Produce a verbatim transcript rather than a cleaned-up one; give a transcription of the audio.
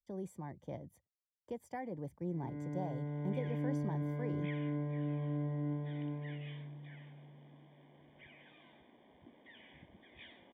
Actually smart kids. Get started with Greenlight today and get your first month free.